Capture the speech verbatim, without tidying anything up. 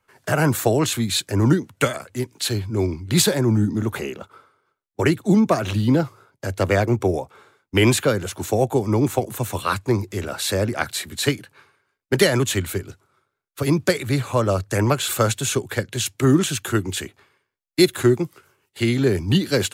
er der en forholdsvis anonym dør ind til nogle lige så anonyme lokaler, hvor det ikke umiddelbart ligner, at der hverken bor mennesker eller skulle foregå nogen form for forretning eller særlig aktivitet. Men det er nu tilfældet. For inde bagved holder Danmarks første såkaldte spøgelseskøkken til. Et køkken, hele ni